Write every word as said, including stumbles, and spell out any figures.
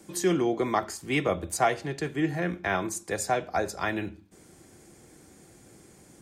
Soziologe Max Weber bezeichnete Wilhelm Ernst deshalb als einen